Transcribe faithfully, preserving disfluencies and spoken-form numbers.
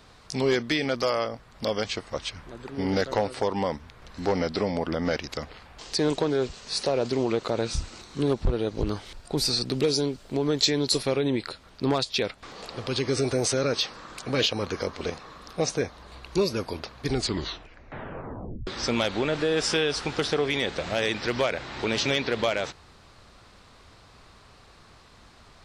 Nu e bine, dar nu avem ce face. Ne conformăm. Bune, drumurile merită. Ținând cont de starea drumurilor, care nu e o părere bună. Cum să se dubleze în moment ce ei nu-ți oferă nimic? Numai îți cer. După ce că suntem săraci, băi, și-amar de capule. Asta e. Nu-s de acord. Bineînțeles. Sunt mai bune de să scumpește rovineta. Aia e întrebarea. Pune și noi întrebarea asta.